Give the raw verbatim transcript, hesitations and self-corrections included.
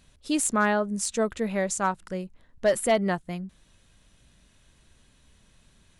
He smiled and stroked her hair softly, but said nothing.